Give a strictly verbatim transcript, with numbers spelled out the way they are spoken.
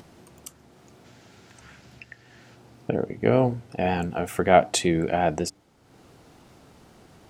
There we go. And I forgot to add this